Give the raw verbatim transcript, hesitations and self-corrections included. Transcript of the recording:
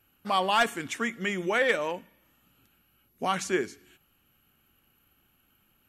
my life and treat me well, watch this.